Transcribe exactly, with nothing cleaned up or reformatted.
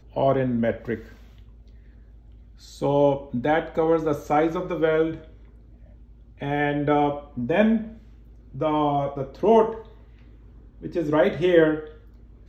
or in metric. So that covers the size of the weld. And uh, then the, the throat, which is right here,